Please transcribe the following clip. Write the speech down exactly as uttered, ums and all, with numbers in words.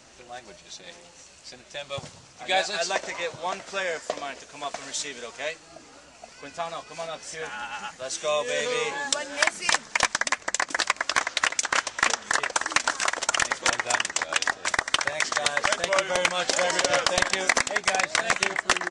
The language you say. Sinetembo. You guys, I'd, I'd like to get one player from mine to come up and receive it, okay? Quintano, come on up here. Let's go, baby. Well done, guys. Thanks, guys. Thank you very much for everything. Thank you. Hey, guys. Thank you.